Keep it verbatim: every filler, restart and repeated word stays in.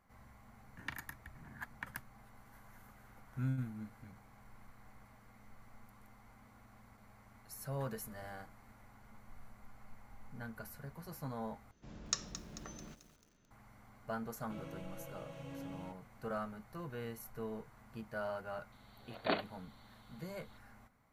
うんうんうん。そうですね。なんかそれこそそのバンドサウンドといいますか、そのドラムとベースとギターがいっぽんにほんで